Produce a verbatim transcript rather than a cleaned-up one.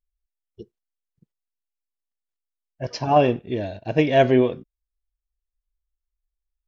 Italian, yeah. I think everyone.